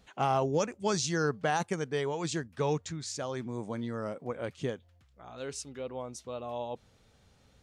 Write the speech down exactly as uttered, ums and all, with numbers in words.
Uh, what was your, back in the day, what was your go-to celly move when you were a, a kid? Uh, there's some good ones, but I'll